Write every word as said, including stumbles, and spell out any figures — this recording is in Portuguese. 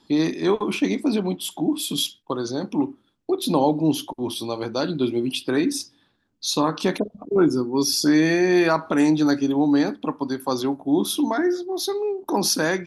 E eu cheguei a fazer muitos cursos, por exemplo, muitos não, alguns cursos, na verdade, em dois mil e vinte e três, só que é aquela coisa, você aprende naquele momento para poder fazer o curso, mas você não consegue